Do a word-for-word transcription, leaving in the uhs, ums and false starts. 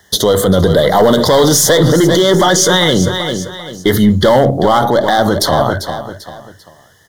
Story for another day. I want to close this segment again by saying, if you don't rock with Avatar,